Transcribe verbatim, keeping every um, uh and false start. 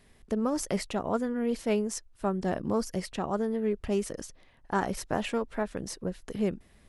The most extraordinary things from the most extraordinary places are a special preference with him.